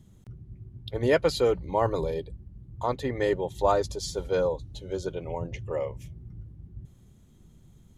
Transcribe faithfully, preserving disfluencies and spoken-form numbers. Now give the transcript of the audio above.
In the episode Marmalade, Auntie Mabel flies to Seville to visit an orange grove.